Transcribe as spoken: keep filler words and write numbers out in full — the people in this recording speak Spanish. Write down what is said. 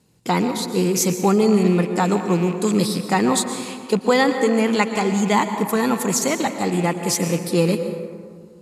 Eh, se ponen en el mercado productos mexicanos que puedan tener la calidad, que puedan ofrecer la calidad que se requiere